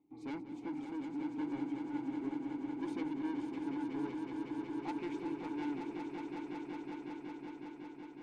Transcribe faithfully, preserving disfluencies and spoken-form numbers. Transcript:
Certo? Os professores de os servidores, os servidores, a questão também